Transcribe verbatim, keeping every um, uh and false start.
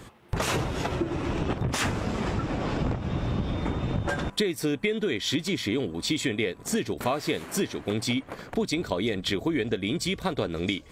这次编队实际使用武器训练，自主发现、自主攻击，不仅考验指挥员的临机判断能力，